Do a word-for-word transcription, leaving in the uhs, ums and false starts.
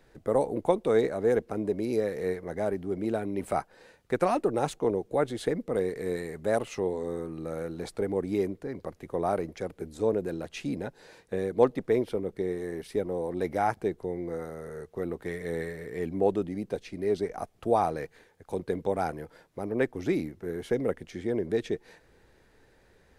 Però un conto è avere pandemie eh, magari duemila anni fa, che tra l'altro nascono quasi sempre eh, verso eh, l'estremo oriente, in particolare in certe zone della Cina. Eh, molti pensano che siano legate con eh, quello che è, è il modo di vita cinese attuale, contemporaneo, ma non è così, eh, sembra che ci siano invece